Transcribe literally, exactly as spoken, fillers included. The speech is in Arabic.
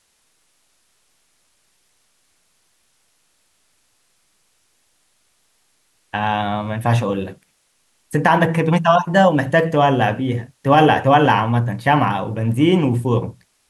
آه ما ينفعش اقول لك. بس انت عندك كمية واحدة ومحتاج تولع بيها، تولع تولع عامة، شمعة وبنزين وفرن.